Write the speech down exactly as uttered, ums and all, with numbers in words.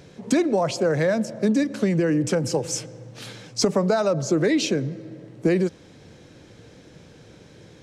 did wash their hands and did clean their utensils. So from that observation, they just